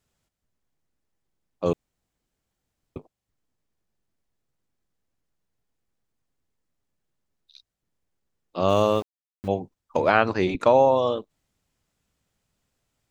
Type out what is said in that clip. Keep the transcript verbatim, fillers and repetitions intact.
Ừ. Ờ, môn Hội An thì có